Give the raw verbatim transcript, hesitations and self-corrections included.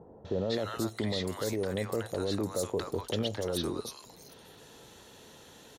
Nazionala krisi humanitario honetaz zabaldutako txostena zabaldu du.